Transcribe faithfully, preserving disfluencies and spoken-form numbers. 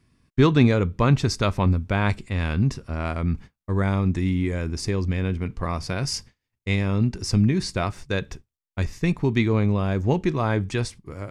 building out a bunch of stuff on the back end um, around the uh, the sales management process, and some new stuff that I think will be going live. Won't be live just uh,